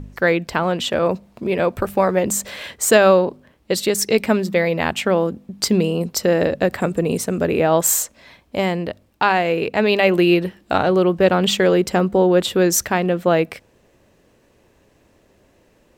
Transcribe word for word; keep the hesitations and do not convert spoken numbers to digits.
grade talent show, you know, performance. So it's just, it comes very natural to me to accompany somebody else. And I, I mean, I lead uh, a little bit on Shirley Temple, which was kind of like